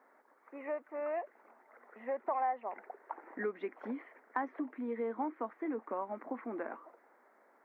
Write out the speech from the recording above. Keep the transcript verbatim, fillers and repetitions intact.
Si je peux, je tends la jambe. L'objectif, assouplir et renforcer le corps en profondeur.